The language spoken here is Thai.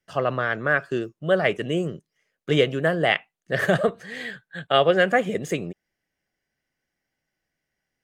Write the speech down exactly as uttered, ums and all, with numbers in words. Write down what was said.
ทรมานมากคือเมื่อไหร่จะนิ่งเปลี่ยนอยู่นั่นแหละนะครับเอ่อเพราะฉะนั้นถ้าเห็นสิ่ง